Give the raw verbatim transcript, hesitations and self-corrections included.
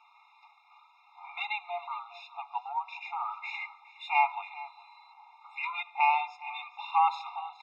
Many members of the Lord's Church, sadly, view it as an impossible